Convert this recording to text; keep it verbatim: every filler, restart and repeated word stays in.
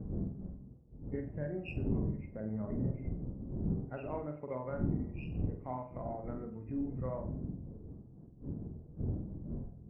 بهترین ستایش و نیایش از آن خداوندی که کاخ عالم وجود را